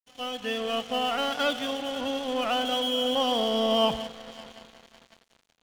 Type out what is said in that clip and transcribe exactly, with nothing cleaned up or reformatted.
قد وقع أجره على الله